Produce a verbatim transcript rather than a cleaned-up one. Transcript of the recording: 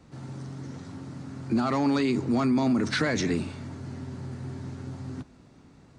Not only one moment of tragedy,